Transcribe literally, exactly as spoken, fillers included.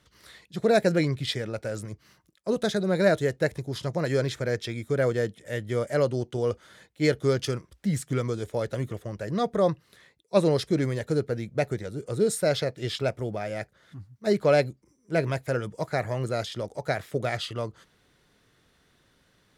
És akkor elkezd megint kísérletezni. Adott esetben meg lehet, hogy egy technikusnak van egy olyan ismeretségi köre, hogy egy, egy eladótól kér kölcsön tíz különböző fajta mikrofont egy napra, azonos körülmények között pedig beköti az összeset, és lepróbálják. Uh-huh. Melyik a leg, legmegfelelőbb, akár hangzásilag, akár fogásilag.